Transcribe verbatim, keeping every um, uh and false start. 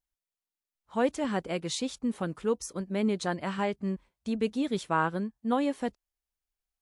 Heute hat er Geschichten von Clubs und Managern erhalten, die begierig waren, neue Verträge